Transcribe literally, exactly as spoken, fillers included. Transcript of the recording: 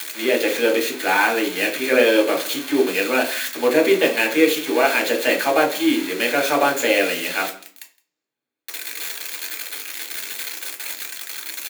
นี่อาจจะเกินไปสิบล้านอะไรอย่างเงี้ยพี่ก็เลยแบบคิดอยู่เหมือนกันว่าสมมติถ้าพี่แต่งงานพี่ก็คิดอยู่ว่าอาจจะแต่งเข้าบ้านพี่หรือไม่ก็เข้าบ้านแฟนอะไรอย่างเงี้ยครับ